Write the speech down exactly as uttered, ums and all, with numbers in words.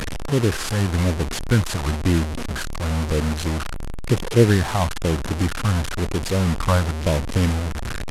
"What a saving of expense it would be," exclaimed Ben Zoof, "if every household could be furnished with its own private volcano.